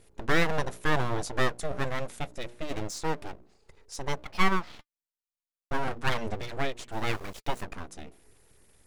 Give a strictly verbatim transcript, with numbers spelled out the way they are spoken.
The bottom of the funnel is about two hundred fifty feet in circuit, so that the power will bring to be reached without much difficulty.